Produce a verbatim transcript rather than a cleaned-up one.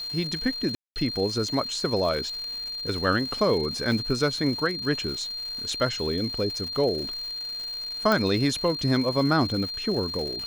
he depicted peoples as much civilized, as wearing clothes and possessing great riches, especially in plates of gold. Finally, he spoke to him of a mountain of pure gold,